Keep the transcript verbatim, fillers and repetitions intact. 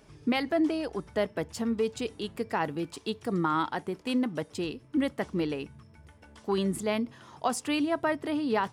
Melbourne ਦੇ ਉੱਤਰ ਪੱਛਮ ਵਿੱਚ ਇੱਕ ਘਰ ਵਿੱਚ ਇੱਕ ਮਾਂ ਅਤੇ ਤਿੰਨ ਬੱਚੇ ਮ੍ਰਿਤਕ ਮਿਲੇ। ਕੁਈਨਜ਼ਲੈਂਡ, ਆਸਟ੍ਰੇਲੀਆ ਪਰਤ ਰਹੇ